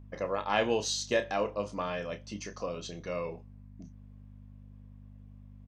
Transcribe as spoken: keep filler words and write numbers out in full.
Like around, I will get out of my like teacher clothes and go